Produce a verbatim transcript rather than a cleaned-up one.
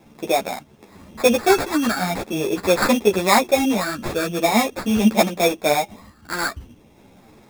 together. So the first thing I'm going to ask you is just simply to write down the answer without choosing pen and paper uh,